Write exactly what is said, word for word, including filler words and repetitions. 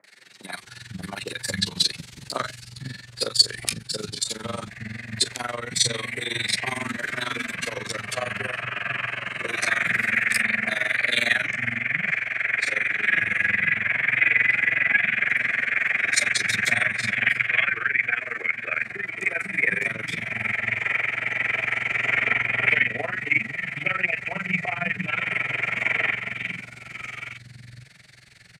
Now, I might get a text, we'll see. Alright, so let's see. So just turn it on to power. So it is on right now. The controls are on top here. It is on uh, A M. So set to some channels. Already on our website. You have to get it. Warranty starting at twenty-five dollars.